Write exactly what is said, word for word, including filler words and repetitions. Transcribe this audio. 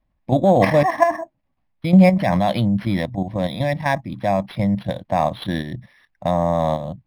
不过我会今天讲到印记的部分，因为它比较牵扯到是呃